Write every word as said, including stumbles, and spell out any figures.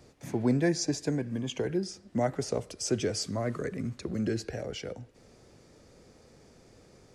For Windows system administrators, Microsoft suggests migrating to Windows PowerShell.